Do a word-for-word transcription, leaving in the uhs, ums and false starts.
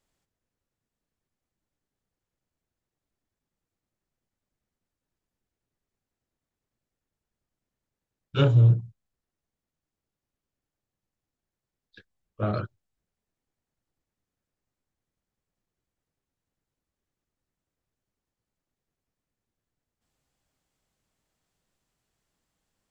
Uhum. Claro.